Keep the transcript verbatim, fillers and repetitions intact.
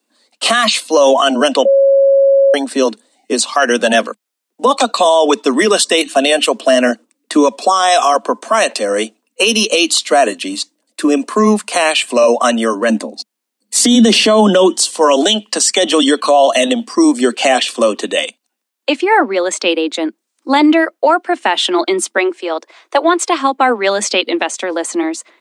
Cash flow on rental Springfield is harder than ever. Book a call with the Real Estate Financial Planner to apply our proprietary eighty-eight strategies to improve cash flow on your rentals. See the show notes for a link to schedule your call and improve your cash flow today. If you're a real estate agent, lender, or professional in Springfield that wants to help our real estate investor listeners,